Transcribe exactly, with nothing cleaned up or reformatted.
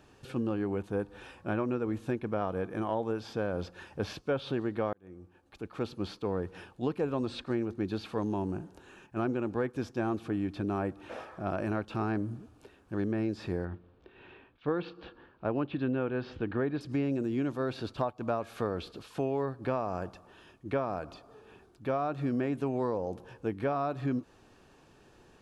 familiar with it, and I don't know that we think about it and all that it says, especially regarding the Christmas story. Look at it on the screen with me just for a moment. And I'm going to break this down for you tonight uh, in our time that remains here. First, I want you to notice the greatest being in the universe is talked about first. For God. God. God who made the world. The God who